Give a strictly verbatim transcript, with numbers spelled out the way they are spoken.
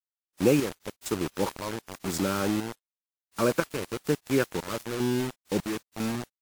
nejen otcovi pochvalu a uznání, ale také doteky jako hlavní obětí